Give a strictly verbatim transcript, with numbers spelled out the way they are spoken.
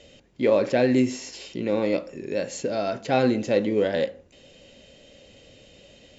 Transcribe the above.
your childish you know your there's a child inside you right